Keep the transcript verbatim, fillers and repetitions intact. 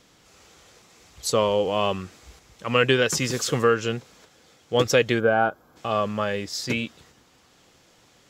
So um, I'm going to do that C six conversion. Once I do that, uh, my seat